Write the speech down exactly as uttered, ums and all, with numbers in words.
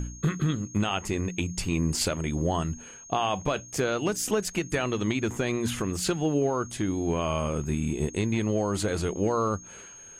not in eighteen seventy-one. Uh, but uh, let's let's get down to the meat of things, from the Civil War to uh, the Indian Wars, as it were.